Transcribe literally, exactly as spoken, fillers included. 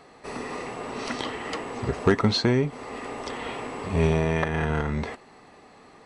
the frequency, and